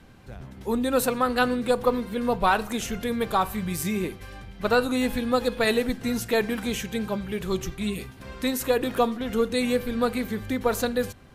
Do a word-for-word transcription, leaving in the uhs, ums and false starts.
उन दिनों सलमान खान उनकी अपकमिंग फिल्म भारत की शूटिंग में काफी बिजी है। बता दूं कि ये फिल्म के पहले भी तीन स्केड्यूल की शूटिंग कंप्लीट हो चुकी है। तीन स्केड्यूल कंप्लीट होते ही ये फिल्म की फिफ्टी परसेंटेज